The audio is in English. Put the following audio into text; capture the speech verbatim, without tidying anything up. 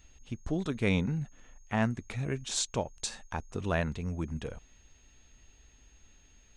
He pulled again, and the carriage stopped at the landing window.